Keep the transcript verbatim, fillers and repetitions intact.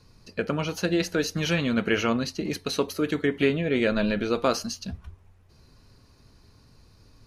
Это может содействовать снижению напряженности и способствовать укреплению региональной безопасности.